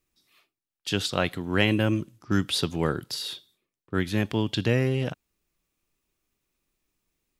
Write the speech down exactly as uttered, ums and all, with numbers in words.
just like random groups of words. For example, today